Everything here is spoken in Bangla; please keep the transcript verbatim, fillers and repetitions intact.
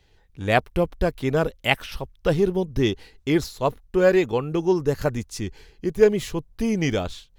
ল্যাপটপটা কেনার এক সপ্তাহের মধ্যে এর সফ্টওয়্যারে গণ্ডগোল দেখা দিচ্ছে, এতে আমি সত্যিই নিরাশ।